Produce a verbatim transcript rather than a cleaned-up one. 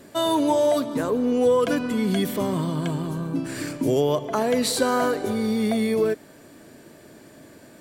我有我的地方，我爱上一位